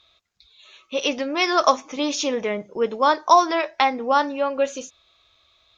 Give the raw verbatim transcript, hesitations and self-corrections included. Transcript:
He is the middle of three children, with one older and one younger sister.